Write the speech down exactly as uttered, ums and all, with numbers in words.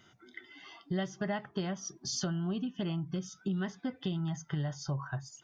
Las brácteas son muy diferentes y más pequeñas que las hojas.